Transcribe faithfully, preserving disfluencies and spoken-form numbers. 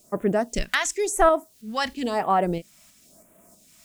or productive. Ask yourself, what can I automate?